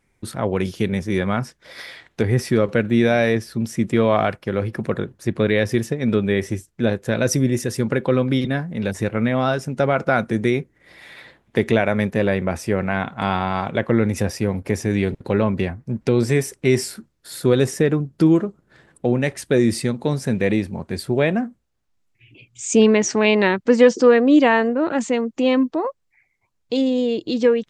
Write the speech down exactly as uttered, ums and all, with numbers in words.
aborígenes y demás. Entonces, Ciudad Perdida es un sitio arqueológico, por, si podría decirse, en donde existe la, está la civilización precolombina en la Sierra Nevada de Santa Marta antes de, de claramente la invasión a, a la colonización que se dio en Colombia. Entonces, es, suele ser un tour o una expedición con senderismo. ¿Te suena? Sí, me suena. Pues yo estuve mirando hace un tiempo y, y yo vi